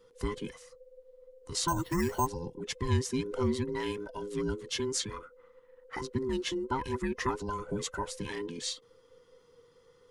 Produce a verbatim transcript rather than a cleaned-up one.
thirtieth. The solitary hovel, which bears the imposing name of Villa Vicencio, has been mentioned by every traveller who has crossed the Andes.